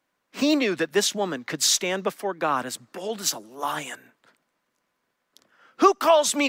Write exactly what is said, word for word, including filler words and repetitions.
He knew that this woman could stand before God as bold as a lion. Who calls me